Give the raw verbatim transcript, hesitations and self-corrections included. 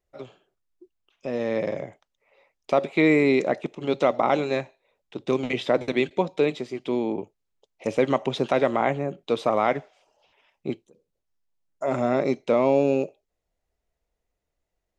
É, sabe que aqui pro meu trabalho, né? Tu ter um mestrado é bem importante, assim, tu recebe uma porcentagem a mais, né, do teu salário. E- aham, então,